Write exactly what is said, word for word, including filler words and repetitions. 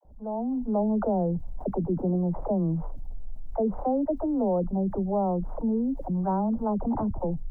Long, long ago, at the beginning of things, they say that the Lord made the world smooth and round like an apple.